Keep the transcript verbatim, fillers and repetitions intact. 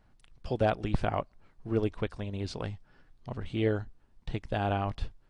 pull that leaf out really quickly and easily. Over here, take that out,